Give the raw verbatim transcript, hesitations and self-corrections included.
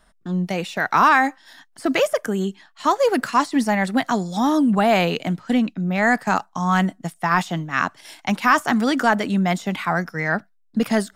They sure are. So basically, Hollywood costume designers went a long way in putting America on the fashion map. And Cass, I'm really glad that you mentioned Howard Greer, because